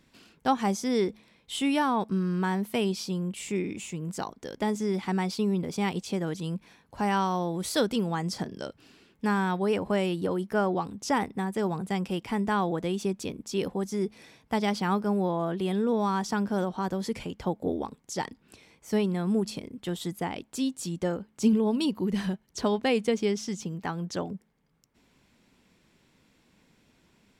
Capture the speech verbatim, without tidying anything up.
都还是需要嗯蛮费心去寻找的，但是还蛮幸运的，现在一切都已经快要设定完成了。那我也会有一个网站，那这个网站可以看到我的一些简介，或是大家想要跟我联络啊上课的话都是可以透过网站。所以呢目前就是在积极的紧锣密鼓的筹备这些事情当中。